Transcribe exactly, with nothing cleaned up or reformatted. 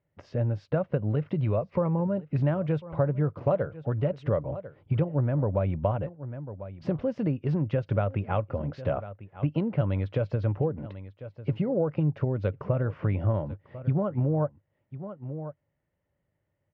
And the stuff that lifted you up for a moment is now just part of your clutter or debt struggle. You don't remember why you bought it. Simplicity isn't just about the outgoing stuff. The incoming is just as important. If you're working towards a clutter-free home, you want more, you want more